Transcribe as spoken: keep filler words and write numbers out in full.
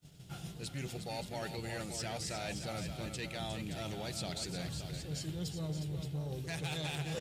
this beautiful ballpark over here on the south side, going to take on uh, the White Sox today. So, see, that's why I went with the ball.